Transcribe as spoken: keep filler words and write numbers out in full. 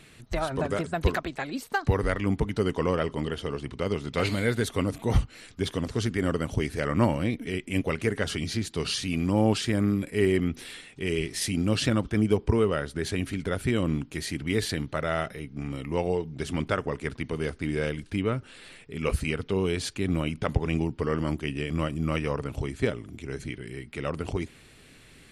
por dar, anticapitalista. Por, por darle un poquito de color al Congreso de los Diputados. De todas maneras, desconozco desconozco si tiene orden judicial o no. ¿eh? Eh, en cualquier caso, insisto, si no se han eh, eh, si no se han obtenido pruebas de esa infiltración que sirviesen para eh, luego desmontar cualquier tipo de actividad delictiva, eh, lo cierto es que no hay tampoco ningún problema aunque no, hay, no haya orden judicial. Quiero decir, eh, que la orden judicial